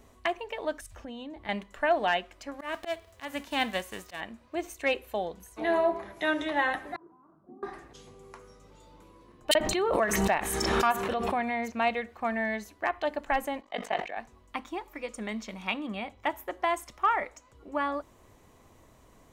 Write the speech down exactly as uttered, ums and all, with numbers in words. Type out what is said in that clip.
I think it looks clean and pro-like to wrap it as a canvas is done, with straight folds. No, don't do that. But do what works best. Hospital corners, mitered corners, wrapped like a present, et cetera. I can't forget to mention hanging it. That's the best part. Well,